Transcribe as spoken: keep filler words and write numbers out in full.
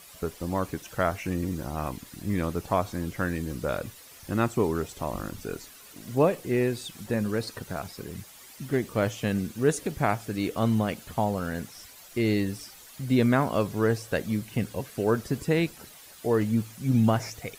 that the market's crashing, um, you know, the tossing and turning in bed. And that's what risk tolerance is. What is then risk capacity? Great question. Risk capacity, unlike tolerance, is the amount of risk that you can afford to take or you, you must take.